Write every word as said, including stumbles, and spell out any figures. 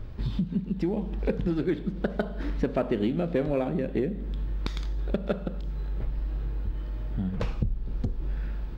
Tu vois, c'est pas terrible, après mon l'arrière.